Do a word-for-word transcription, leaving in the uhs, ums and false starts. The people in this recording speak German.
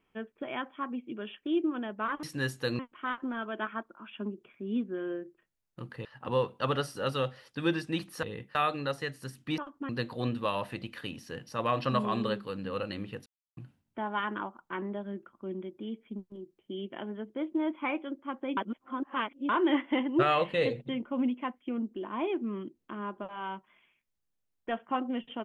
Das, zuerst habe ich es überschrieben und erwartet Ist es dann, einen Partner, aber da hat es auch schon gekriselt. okay. Aber, aber das, also, du würdest nicht sagen, dass jetzt das Business Auch mein, der Grund war für die Krise. Es waren schon noch andere nee, Gründe, oder nehme ich jetzt an? Da waren auch andere Gründe, definitiv. Also das Business hält uns tatsächlich also zusammen, Ah, okay. jetzt in Kommunikation bleiben, aber das konnten wir schon